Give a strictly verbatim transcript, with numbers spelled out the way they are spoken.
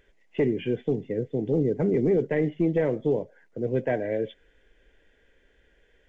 谢律师送钱送东西，他们有没有担心这样做可能会带来